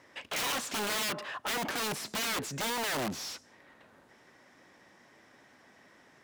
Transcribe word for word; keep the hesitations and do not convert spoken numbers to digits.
casting out unclean spirits, demons.